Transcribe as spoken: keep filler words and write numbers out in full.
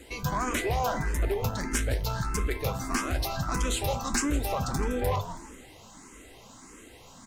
Fine, why? I don't expect to pick a fight. I just want the truth, I don't know what.